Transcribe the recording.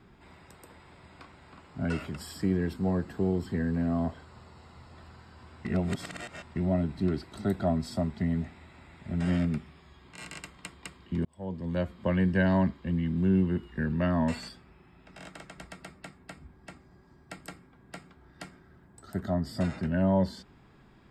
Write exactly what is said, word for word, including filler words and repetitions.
Now you can see there's more tools here now. You almost, you want to do is click on something and then you hold the left button down and you move your mouse. Click on something else.